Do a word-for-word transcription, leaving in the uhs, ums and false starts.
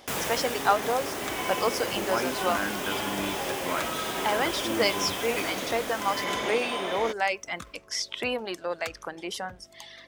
especially outdoors, but also indoors as well. I went to the extreme and tried them out in very low light and extremely low light conditions,